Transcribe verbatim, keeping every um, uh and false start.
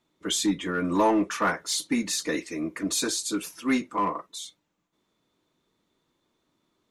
procedure in long-track speed skating consists of three parts.